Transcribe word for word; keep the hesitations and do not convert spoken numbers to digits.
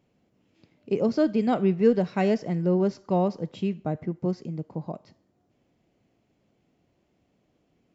it also did not reveal the highest and lowest scores achieved by pupils in the cohort